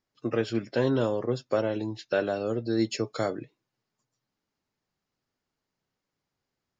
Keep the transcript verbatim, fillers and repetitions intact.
Resulta en ahorros para el instalador de dicho cable.